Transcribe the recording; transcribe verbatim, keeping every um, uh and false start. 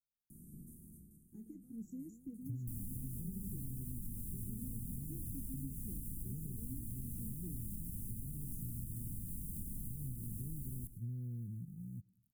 Aquest procés té dues fases diferenciades. La primera fase, oposició. La segona, de concurs.